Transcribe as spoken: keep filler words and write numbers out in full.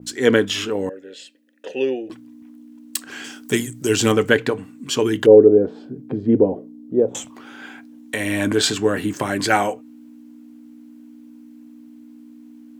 image or this clue. They, there's another victim, so they go to this gazebo. Yes. And this is where he finds out